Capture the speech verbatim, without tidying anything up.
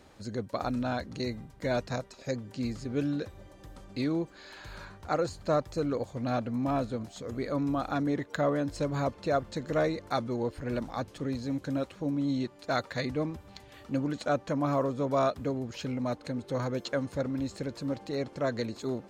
زقبأنا جيجاتات حقي زبل إيو أرستات الأخنا دمازم سعبي أما أمريكاوين سبها بتياب تقراي أبي وفر لمعات توريزم كنتفومي يتاكايدوم نبولس آتماها روزوبا دوبو بشلمات كمستوها بيج أنفر منيستر تمرتي إيرترا قليسو